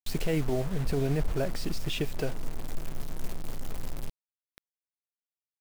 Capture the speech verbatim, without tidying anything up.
the cable until the nipple exits the shifter.